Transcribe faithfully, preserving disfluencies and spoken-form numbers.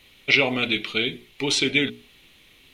Saint-Germain-des-Prés possédait